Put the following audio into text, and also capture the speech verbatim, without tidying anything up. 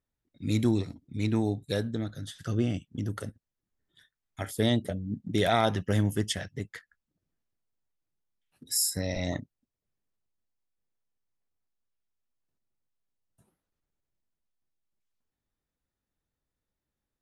ميدو ميدو بجد ما كانش طبيعي. ميدو كان حرفيا كان بيقعد ابراهيموفيتش على الدكه. بس آه،